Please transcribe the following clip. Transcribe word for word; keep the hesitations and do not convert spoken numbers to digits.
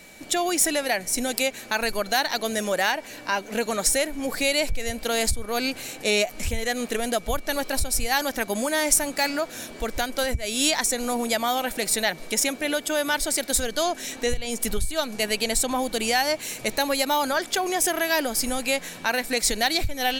show y celebrar, sino que a recordar, a conmemorar, a reconocer mujeres que dentro de su rol eh, generan un tremendo aporte a nuestra sociedad, a nuestra comuna de San Carlos. Por tanto, desde ahí hacernos un llamado a reflexionar, que siempre el ocho de marzo, ¿cierto? Sobre todo desde la institución, desde quienes somos autoridades, estamos llamados no al show ni a hacer regalos, sino que a reflexionar y a generar